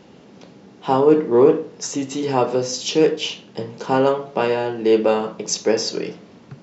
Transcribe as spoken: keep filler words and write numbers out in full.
Howard Road City Harvest Church and Kallang Paya Lebar Expressway